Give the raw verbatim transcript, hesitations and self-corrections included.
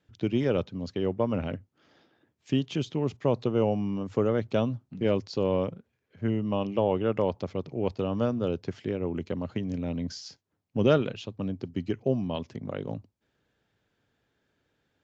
strukturerat hur man ska jobba med det här. Feature stores pratade vi om förra veckan. Det är alltså hur man lagrar data för att återanvända det till flera olika maskininlärningsmodeller så att man inte bygger om allting varje gång.